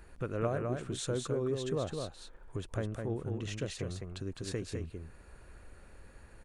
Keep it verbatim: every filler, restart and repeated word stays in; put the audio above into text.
But the light which was so glorious to us was painful and distressing to the seeking.